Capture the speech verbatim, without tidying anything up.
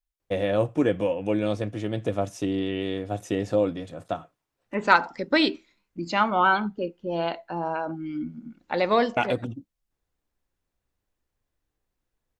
Eh, oppure boh, vogliono semplicemente farsi, farsi dei soldi in realtà. Esatto, che poi diciamo anche che ehm, alle Ma, eh, volte